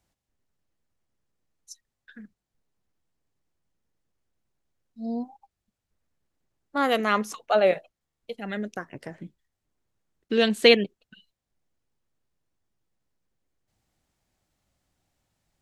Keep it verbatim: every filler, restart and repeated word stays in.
ค่ะโอ้น่าจะน้ำซุปอะไรที่ทำให้มันต่างกันเรื่องเส้น